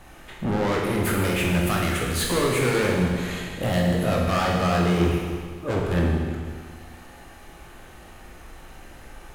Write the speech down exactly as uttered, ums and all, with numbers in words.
more information and financial disclosure and, and abide by the open